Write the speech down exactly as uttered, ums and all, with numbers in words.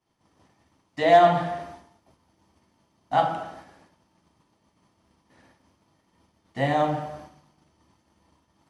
down, up, down,